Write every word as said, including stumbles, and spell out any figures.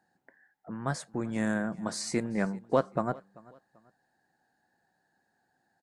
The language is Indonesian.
Emas punya mesin yang kuat banget.